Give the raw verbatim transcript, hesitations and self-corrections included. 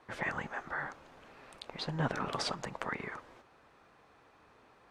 your family member. Here's another little something for you.